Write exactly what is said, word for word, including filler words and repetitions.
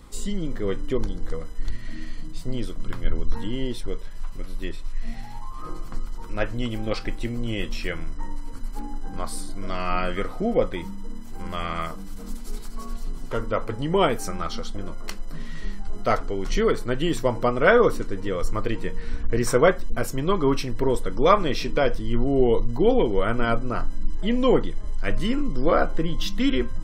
синенького, темненького. Снизу, к примеру, вот здесь, вот, вот здесь. На дне немножко темнее, чем на, на верху воды, на... когда поднимается наш осьминог. Так получилось. Надеюсь, вам понравилось это дело. Смотрите, рисовать осьминога очень просто. Главное считать его голову, она одна. И ноги. Один, два, три, четыре.